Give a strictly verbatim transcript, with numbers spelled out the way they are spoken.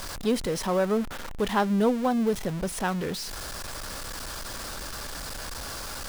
Eustace, however, would have no one with him but Saunders.